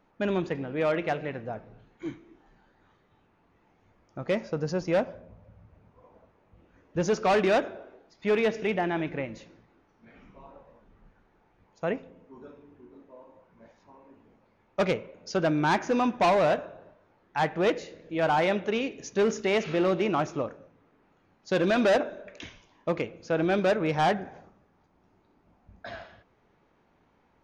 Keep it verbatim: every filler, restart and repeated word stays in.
minimum signal. We already calculated that. Okay, so this is your, this is called your spurious free dynamic range. Sorry? Okay, so the maximum power at which your I M three still stays below the noise floor. So remember, okay, so remember we had